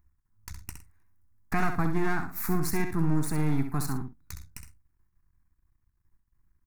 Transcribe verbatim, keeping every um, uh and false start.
kala fajira fuu sey to Muusa yehi kosam.